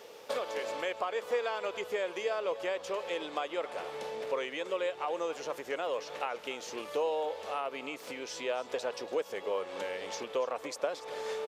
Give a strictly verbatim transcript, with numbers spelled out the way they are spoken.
Buenas noches. Me parece la noticia del día lo que ha hecho el Mallorca, prohibiéndole a uno de sus aficionados, al que insultó a Vinicius y antes a Chukwueze con eh, insultos racistas,